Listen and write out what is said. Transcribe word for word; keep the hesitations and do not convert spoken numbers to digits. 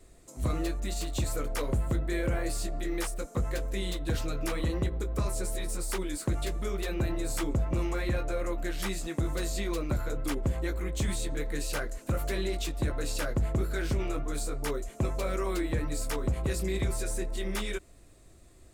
Во мне тысячи сортов, выбираю себе место, пока ты идешь на дно. Я не пытался слиться с улиц, хоть и был я на низу, но моя дорога жизни вывозила на ходу. Я кручу себе косяк, травка лечит, я босяк. Выхожу на бой с собой, но порою я не свой. Я смирился с этим миром.